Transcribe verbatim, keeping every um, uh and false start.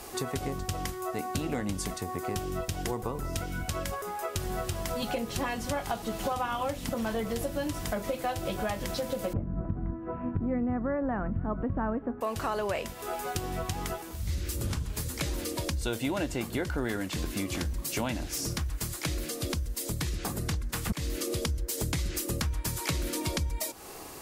certificate, the e-learning certificate, or both. You can transfer up to twelve hours from other disciplines or pick up a graduate certificate. You're never alone. Help is always a phone call away. So if you want to take your career into the future, join us.